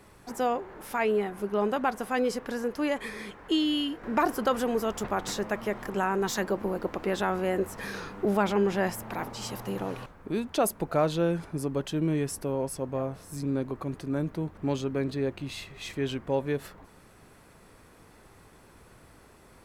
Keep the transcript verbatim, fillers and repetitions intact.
Bardzo fajnie wygląda, bardzo fajnie się prezentuje i bardzo dobrze mu z oczu patrzy, tak jak dla naszego byłego papieża, więc uważam, że sprawdzi się w tej roli. Czas pokaże, zobaczymy, jest to osoba z innego kontynentu, może będzie jakiś świeży powiew.